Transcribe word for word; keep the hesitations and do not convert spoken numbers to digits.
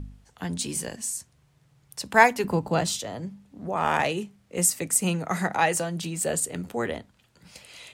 on Jesus. It's a practical question. Why is fixing our eyes on Jesus important?